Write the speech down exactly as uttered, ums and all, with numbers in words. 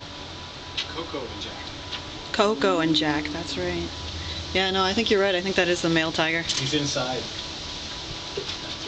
Coco and Jack. Coco and Jack, that's right. Yeah, no, I think you're right. I think that is the male tiger. He's inside.